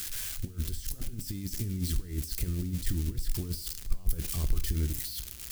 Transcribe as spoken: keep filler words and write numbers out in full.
where discrepancies in these rates can lead to riskless profit opportunities.